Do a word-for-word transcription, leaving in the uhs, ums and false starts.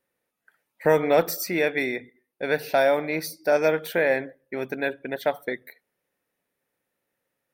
Rhwngot ti a fi, efallai awn ni eistedd ar y trên i fod yn erbyn y traffig.